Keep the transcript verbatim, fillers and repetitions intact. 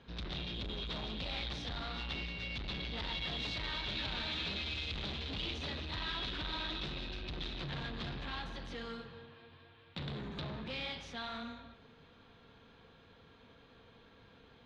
We gon' get some, like a shotgun. Need some popcorn, I'm a prostitute. We gon' get some.